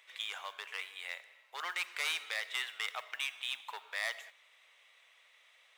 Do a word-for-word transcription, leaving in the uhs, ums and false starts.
की हामिल रही है। उन्होंने कई मैचेस में अपनी टीम को मैच